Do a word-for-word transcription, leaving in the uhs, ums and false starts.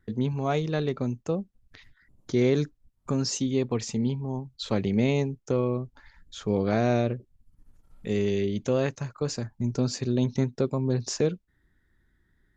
El mismo águila le contó que él consigue por sí mismo su alimento, su hogar eh, y todas estas cosas. Entonces la intentó convencer